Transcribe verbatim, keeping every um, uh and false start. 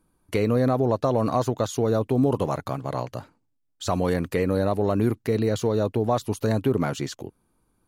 Keinojen avulla talon asukas suojautuu murtovarkaan varalta. Samojen keinojen avulla nyrkkeilijä suojautuu vastustajan tyrmäysiskuun.